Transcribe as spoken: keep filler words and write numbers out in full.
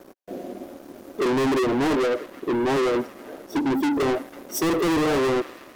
El nombre Amaya, en náhuatl, significa cerca del agua